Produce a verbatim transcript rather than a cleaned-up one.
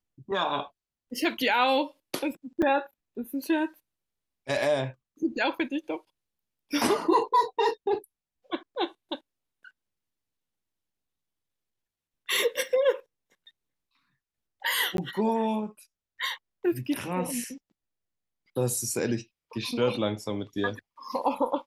Ja. Ich hab die auch. Das ist ein Scherz. Das ist ein Scherz. Äh, äh. Ich hab die auch für dich doch. Oh Gott, Das wie geht krass. Das ist ehrlich gestört langsam mit dir. nicht.